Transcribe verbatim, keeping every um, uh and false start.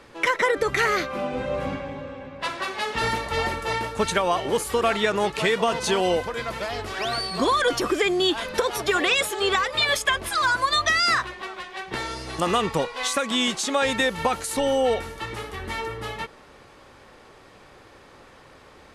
カカルトか。こちらはオーストラリアの競馬場。ゴール直前に突如レースに乱入したつわものが な, なんと下着いちまいで爆走。